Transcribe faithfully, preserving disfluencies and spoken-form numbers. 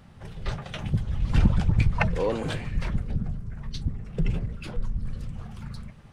Yun.